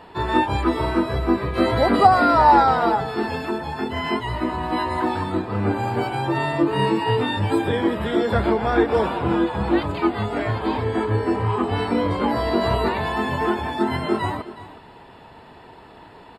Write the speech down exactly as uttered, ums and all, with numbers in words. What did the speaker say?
Opa! Stevie T jako Maribor.